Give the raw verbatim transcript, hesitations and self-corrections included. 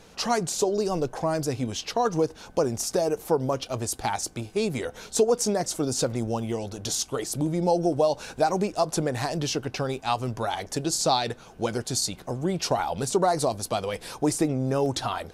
tried solely on the crimes that he was charged with, but instead for much of his past behavior. So what's next for the seventy-one-year-old disgraced movie mogul? Well, that'll be up to Manhattan District Attorney Alvin Bragg to decide whether to seek a retrial. Mister Bragg's office, by the way, wasting no time